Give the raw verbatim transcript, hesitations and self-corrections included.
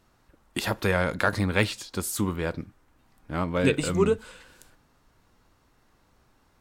ich habe da ja gar kein Recht, das zu bewerten. Ja, weil, ja, ich ähm, wurde...